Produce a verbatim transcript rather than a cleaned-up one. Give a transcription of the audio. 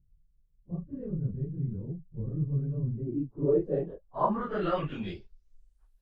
పక్కనే ఉన్న బేకరీలో పొరలు పొరలుగా ఉండే ఈ క్రోయిసెంట్ అమృతంలా ఉంటుంది.